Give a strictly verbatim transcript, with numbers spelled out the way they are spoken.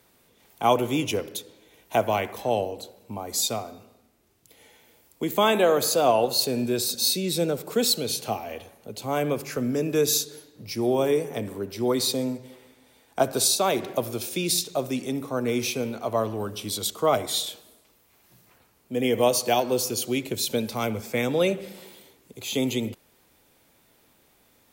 Out of Egypt have I called my son. We find ourselves in this season of Christmastide, a time of tremendous joy and rejoicing at the sight of the feast of the incarnation of our Lord Jesus Christ. Many of us, doubtless, this week have spent time with family, exchanging